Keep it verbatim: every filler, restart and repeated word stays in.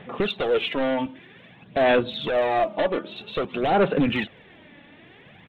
crystal as strong as uh, others. So it's lattice energy